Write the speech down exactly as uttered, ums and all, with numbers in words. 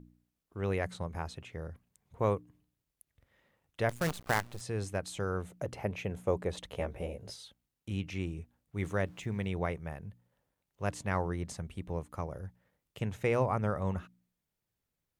really excellent passage here. Quote, deference practices that serve attention-focused campaigns, for example, we've read too many white men, let's now read some people of color, can fail on their own